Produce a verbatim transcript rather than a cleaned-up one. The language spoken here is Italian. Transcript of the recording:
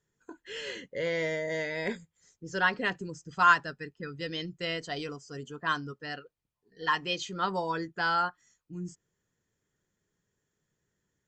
E mi sono anche un attimo stufata perché ovviamente, cioè io lo sto rigiocando per la decima volta. Un